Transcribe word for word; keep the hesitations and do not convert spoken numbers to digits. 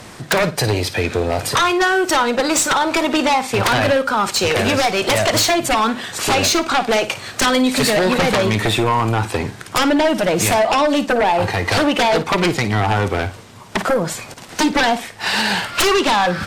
God to these people, Lottie. I know, darling, but listen, I'm going to be there for you. Okay. I'm going to look after you. Okay. Are you ready? Let's yeah. get the shades on, face your public. Darling, you can Just do it. You ready? Me because you are nothing. I'm a nobody, yeah. so I'll lead the way. Okay, go. Here we go. They'll probably think you're a hobo. Of course. Deep breath. Here we go.